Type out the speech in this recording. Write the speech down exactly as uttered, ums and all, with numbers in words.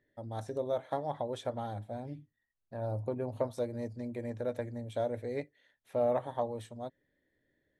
مع سيدي الله يرحمه حوشها معاه، فاهم؟ آه، كل يوم خمسة جنيه، اتنين جنيه، تلاتة جنيه، مش عارف ايه. فراح احوشه معاه.